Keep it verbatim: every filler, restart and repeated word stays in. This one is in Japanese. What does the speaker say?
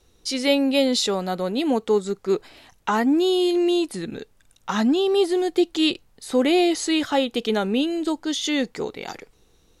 自然現象などに基づくアニミズム、アニミズム的、素霊崇拝的な民族宗教である。